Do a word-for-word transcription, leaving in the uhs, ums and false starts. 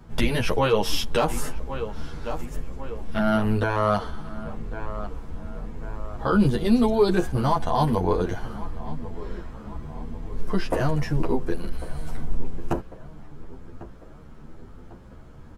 Danish oil stuff, and uh, hardens in the wood, not on the wood. Push down to open.